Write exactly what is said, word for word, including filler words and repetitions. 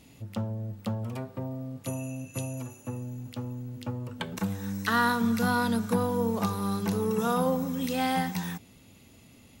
I'm gonna go on the road, yeah.